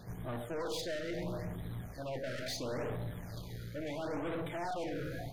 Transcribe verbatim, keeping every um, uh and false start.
our forestay, and our backstory. And we'll have a little cabin